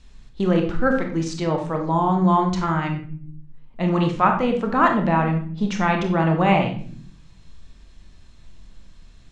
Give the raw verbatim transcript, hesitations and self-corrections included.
He lay perfectly still for a long, long time, and when he thought they had forgotten about him, he tried to run away.